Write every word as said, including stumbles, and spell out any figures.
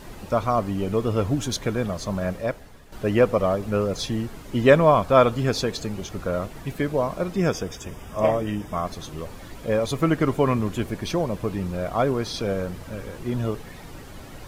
der har vi noget, der hedder Husets Kalender, som er en app, der hjælper dig med at sige, i januar, der er der de her seks ting, du skal gøre. I februar er der de her seks ting, og ja. i marts osv. Og selvfølgelig kan du få nogle notifikationer på din iOS-enhed.